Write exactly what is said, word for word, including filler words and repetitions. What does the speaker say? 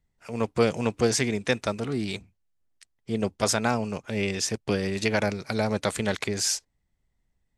Uno puede, uno puede seguir intentándolo y, y no pasa nada, uno eh, se puede llegar al- a la meta final que es